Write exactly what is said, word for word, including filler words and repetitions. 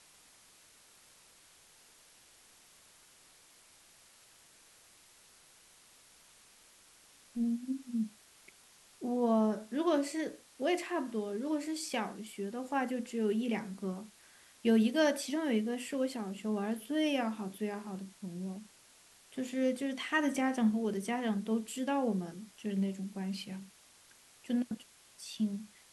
嗯，我如果是我也差不多，如果是小学的话，就只有一两个，有一个，其中有一个是我小学玩的最要好、最要好的朋友，就是就是他的家长和我的家长都知道我们就是那种关系啊，就那种亲。